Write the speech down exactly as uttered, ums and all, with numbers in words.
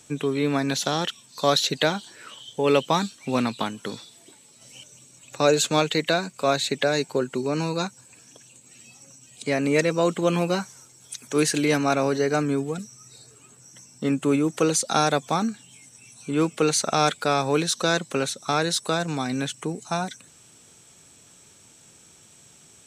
into V minus R cos theta whole upon one upon to. For small theta cos theta equal to one होगा या near about one होगा, तो इसलिए हमारा हो जाएगा mu one into you plus are upon you plus are का whole square plus are square minus two are